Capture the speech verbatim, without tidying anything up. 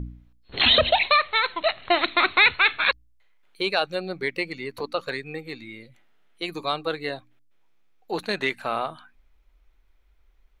एक आदमी अपने बेटे के लिए तोता खरीदने के लिए एक दुकान पर गया। उसने देखा